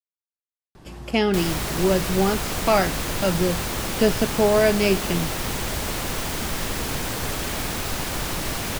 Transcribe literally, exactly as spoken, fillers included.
County was once part of the Tuscarora Nation.